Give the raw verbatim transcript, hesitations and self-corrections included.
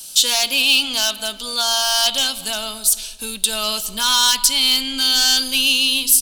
shedding of the blood of those who doth not in the least